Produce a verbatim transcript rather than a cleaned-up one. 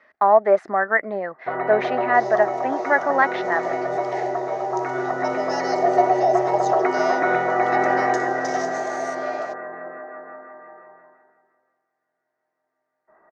All this Margaret knew, though she had but a faint recollection of it.